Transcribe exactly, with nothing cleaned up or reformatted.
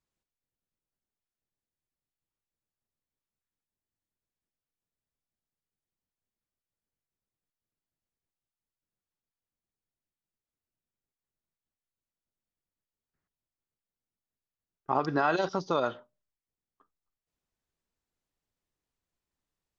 Abi ne alakası var?